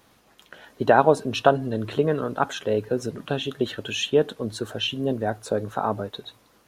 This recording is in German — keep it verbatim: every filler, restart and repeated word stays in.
Die daraus entstandenen Klingen und Abschläge sind unterschiedlich retuschiert und zu verschiedenen Werkzeugen verarbeitet.